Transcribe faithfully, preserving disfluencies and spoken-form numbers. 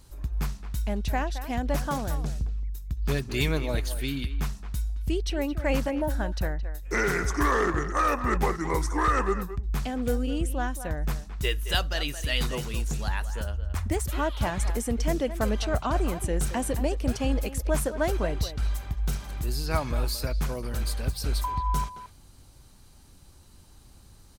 and Trash Panda Colin. That demon likes feet. Featuring Craven the Hunter. Hey, it's Craven! Everybody loves Craven! And Louise Lasser. Did somebody say Louise Lasser? This podcast is intended for mature audiences as it may contain explicit language. This is how most stepbrother and stepsister